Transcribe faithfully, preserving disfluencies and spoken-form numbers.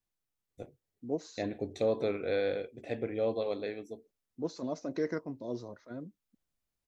بص يعني كنت شاطر، آه، بتحب الرياضة ولا ايه بالظبط؟ بص انا اصلا كده كده كنت ازهر، فاهم؟